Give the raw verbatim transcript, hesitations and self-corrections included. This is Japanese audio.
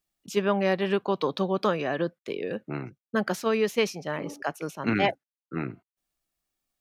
自分がやれることをとことんやるっていう、うん。なんかそういう精神じゃないですか、つーさんって。うん。うん。